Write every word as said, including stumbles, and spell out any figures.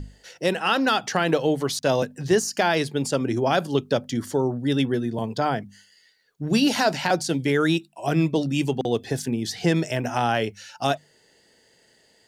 And I'm not trying to oversell it. This guy has been somebody who I've looked up to for a really, really long time. We have had some very unbelievable epiphanies, him and I, uh,